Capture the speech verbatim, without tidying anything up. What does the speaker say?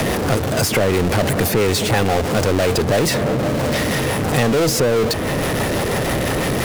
Australian Public Affairs channel at a later date. And also